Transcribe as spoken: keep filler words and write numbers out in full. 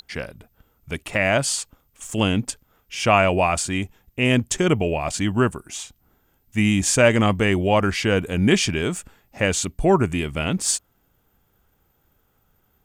watershed, the Cass, Flint, Shiawassee, and Tittabawassee rivers. The Saginaw Bay Watershed Initiative has supported the events.